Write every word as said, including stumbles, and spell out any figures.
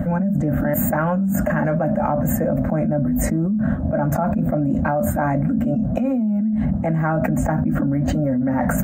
Everyone is different. Sounds kind of like the opposite of point number two, but I'm talking from the outside looking in and how it can stop you from reaching your max